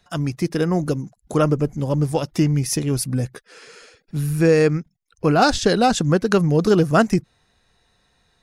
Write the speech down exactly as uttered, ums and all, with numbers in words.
אמיתית אלינו, גם כולם באמת נורא מבועטים מסיריוס בלק. ועולה השאלה שבאמת אגב מאוד רלוונטית,